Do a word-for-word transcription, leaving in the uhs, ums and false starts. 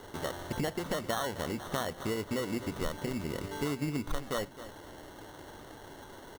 If you have fifty-five dollars on each side, there's no leakage on Indian. There's even contract